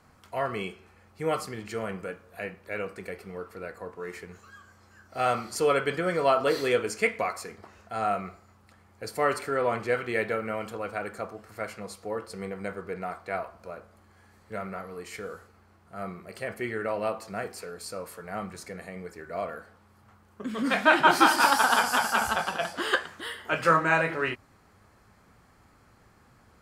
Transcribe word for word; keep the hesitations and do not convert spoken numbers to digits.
army. He wants me to join, but I, I don't think I can work for that corporation. Um, so what I've been doing a lot lately of is kickboxing. Um, as far as career longevity, I don't know until I've had a couple professional sports. I mean, I've never been knocked out, but you know, I'm not really sure. Um, I can't figure it all out tonight, sir, so for now I'm just going to hang with your daughter. A dramatic read.